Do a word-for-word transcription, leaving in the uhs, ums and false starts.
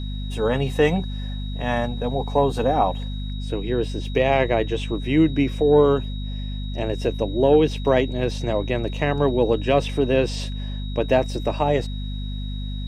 or anything, and then we'll close it out. So here's this bag I just reviewed before, and it's at the lowest brightness. Now again, the camera will adjust for this, but that's at the highest.